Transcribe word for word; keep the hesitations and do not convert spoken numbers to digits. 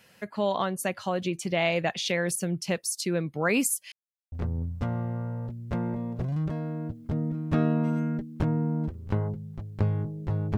article on Psychology Today that shares some tips to embrace